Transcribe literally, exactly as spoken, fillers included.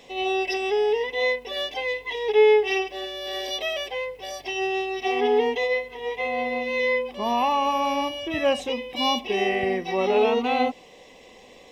Campire su campe, voilà la